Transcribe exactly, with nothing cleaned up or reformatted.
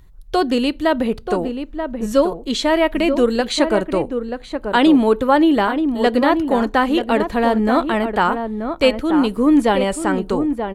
तो दिलीपला भेटतो, दिलीपला जो इशाऱ्याकडे दुर्लक्ष करतो आणि मोटवानीला लग्नात कोणताही अडथळा न आणता तेथून निघून जाण्यास सांगतो.